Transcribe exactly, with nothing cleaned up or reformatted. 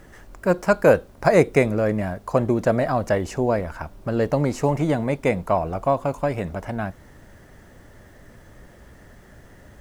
ก็ถ้าเกิดพระเอกเก่งเลยเนี่ยคนดูจะไม่เอาใจช่วยอะครับมันเลยต้องมีช่วงที่ยังไม่เก่งก่อนแล้วก็ค่อยๆเห็นพัฒนา